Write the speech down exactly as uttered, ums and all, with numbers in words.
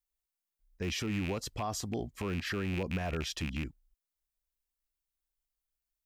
They show you what's possible for ensuring what matters to you.